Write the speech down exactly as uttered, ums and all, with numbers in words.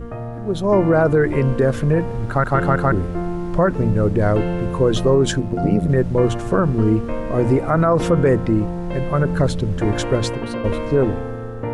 It was all rather indefinite and concrete, partly no doubt because those who believe in it most firmly are the analphabeti and unaccustomed to express themselves clearly.